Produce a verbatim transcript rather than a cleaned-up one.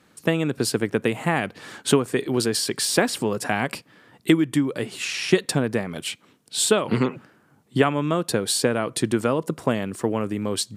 thing in the Pacific that they had. So if it was a successful attack, it would do a shit ton of damage. So mm-hmm. Yamamoto set out to develop the plan for one of the most